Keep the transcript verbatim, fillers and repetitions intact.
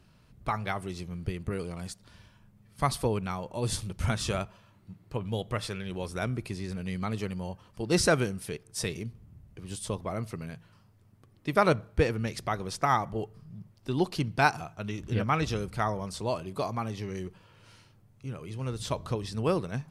bang average, even being brutally honest. Fast forward now, always under pressure, probably more pressure than he was then because he isn't a new manager anymore. But this Everton fit team, if we just talk about them for a minute, they've had a bit of a mixed bag of a start, but they're looking better. And the, yep. the manager of Carlo Ancelotti, they've got a manager who, you know, he's one of the top coaches in the world, isn't he?